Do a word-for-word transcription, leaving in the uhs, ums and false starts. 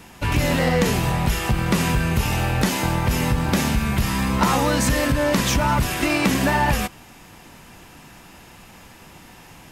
I was in the drop deep net.